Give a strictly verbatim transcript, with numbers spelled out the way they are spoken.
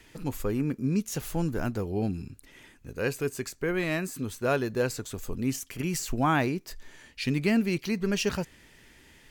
מופעים מצפון ועד דרום. The Dire Straits Experience נוסדה על ידי הסקסופוניסט קריס ווייט, שניגן והקליט במשך